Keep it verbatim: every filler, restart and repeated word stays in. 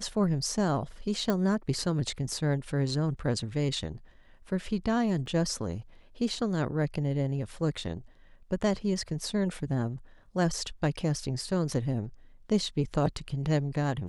As for himself, he shall not be so much concerned for his own preservation, for if he die unjustly, he shall not reckon it any affliction, but that he is concerned for them, lest, by casting stones at him, they should be thought to condemn God himself.